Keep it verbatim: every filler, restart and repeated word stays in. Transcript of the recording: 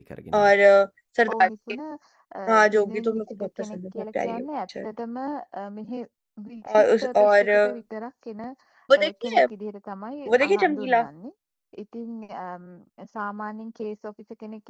කරගෙන और යනවා. सरदार ඔව් के නිපුණ हाँ जोगी तो मेरे को बहुत පසන්ද කෙනෙක් बहुत කියලා प्यारी है කියන්නේ पिक्चर ඇත්තටම අ, මෙහි और उस විශිෂ්ට और දෘෂ්ටියක විතරක් එන वो අ, देखिए කෙනෙක් විදිහට තමයි वो देखिए चमकीला हඳුන්වන්නේ. ඉතින් අම්, සාමාන්‍යයෙන් කේස් ඔෆිසර් කෙනෙක්